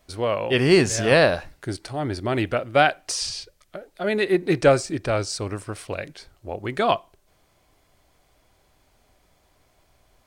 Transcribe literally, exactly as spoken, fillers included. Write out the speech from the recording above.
as well. It is, yeah. Because yeah. time is money, but that, I mean, it, it does it does sort of reflect what we got.